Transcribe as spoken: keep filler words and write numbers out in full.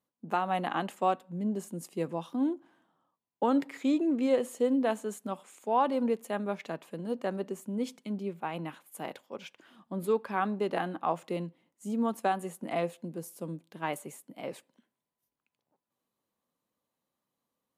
war meine Antwort mindestens vier Wochen. Und kriegen wir es hin, dass es noch vor dem Dezember stattfindet, damit es nicht in die Weihnachtszeit rutscht. Und so kamen wir dann auf den siebenundzwanzigsten elften bis zum dreißigsten elften